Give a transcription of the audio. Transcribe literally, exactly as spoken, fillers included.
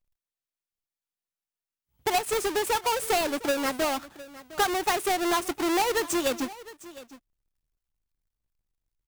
Preciso do seu conselho, treinador. Como vai ser o nosso primeiro dia de...